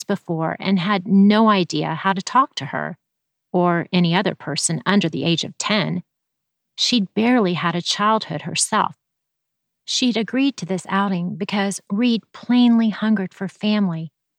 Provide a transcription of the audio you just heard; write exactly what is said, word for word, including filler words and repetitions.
before and had no idea how to talk to her, or any other person under the age of ten. She'd barely had a childhood herself. She'd agreed to this outing because Reed plainly hungered for family